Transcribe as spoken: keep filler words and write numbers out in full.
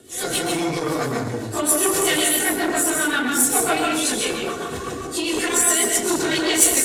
Konstrukcja jest zapasowana na spokojnie przebiegu. Kilkaset tutaj jest